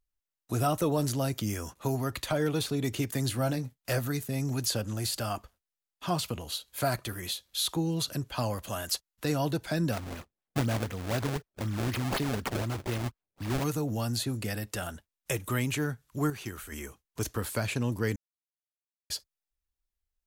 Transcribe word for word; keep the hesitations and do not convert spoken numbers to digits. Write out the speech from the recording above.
Without the ones like you, who work tirelessly to keep things running, everything would suddenly stop. Hospitals, factories, schools, and power plants, they all depend on you. No matter the weather, emergency, or time of day, you're the ones who get it done. At Grainger, we're here for you with professional-grade